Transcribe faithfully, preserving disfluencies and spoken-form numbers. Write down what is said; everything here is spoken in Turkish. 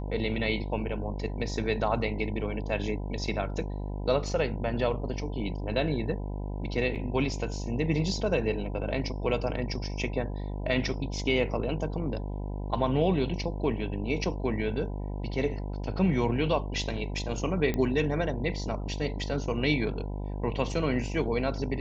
ve Lemina'yı ilk on bire monte etmesi ve daha dengeli bir oyunu tercih etmesiyle artık Galatasaray bence Avrupa'da çok iyiydi. Neden iyiydi? Bir kere gol istatistiğinde birinci sıradaydı eline kadar. En çok gol atan, en çok şut çeken, en çok X G yakalayan takımdı. Ama ne oluyordu? Çok gol yiyordu. Niye çok gol yiyordu? Bir kere takım yoruluyordu altmıştan yetmişten sonra ve gollerin hemen hemen hepsini altmıştan yetmişten sonra yiyordu. Rotasyon oyuncusu yok. Oynatıcı bir